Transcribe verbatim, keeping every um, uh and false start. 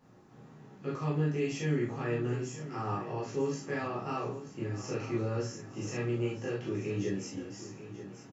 Accommodation requirements are also spelled out in circulars disseminated to agencies.